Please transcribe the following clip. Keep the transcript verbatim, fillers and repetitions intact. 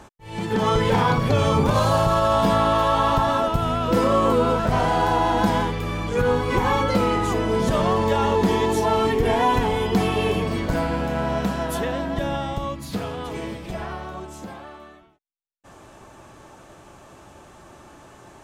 光要渴望呼喊荣耀的主，荣耀的主，我愿明白天要唱天要唱。